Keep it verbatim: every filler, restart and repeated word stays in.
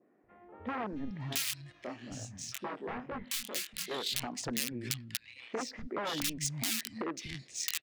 Diamond has from a beloved Shakespeare company, Shakespeare Intensive